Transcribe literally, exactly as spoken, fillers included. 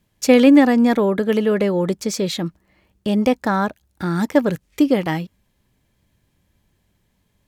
ചെളി നിറഞ്ഞ റോഡുകളിലൂടെ ഓടിച്ചശേഷം എൻറെ കാർ ആകെ വൃത്തികേടായി.